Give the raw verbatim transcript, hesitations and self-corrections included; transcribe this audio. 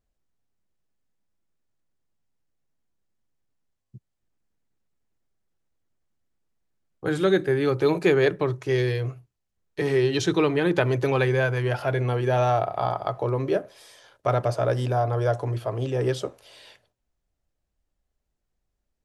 Pues es lo que te digo, tengo que ver porque eh, yo soy colombiano y también tengo la idea de viajar en Navidad a, a- a Colombia para pasar allí la Navidad con mi familia y eso.